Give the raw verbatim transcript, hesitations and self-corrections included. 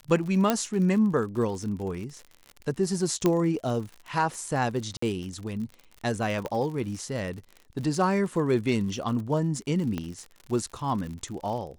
But we must remember, girls and boys, that this is a story of half-savage days when, as I have already said, the desire for revenge on one's enemies was common to all.